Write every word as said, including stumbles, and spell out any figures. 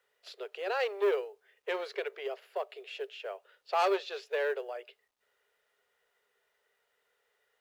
Snooki. And I knew it was going to be a fucking shit show. So I was just there to, like,